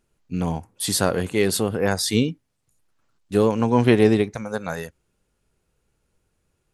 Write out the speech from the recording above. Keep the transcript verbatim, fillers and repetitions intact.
No, si sabes que eso es así, yo no confiaría directamente en nadie.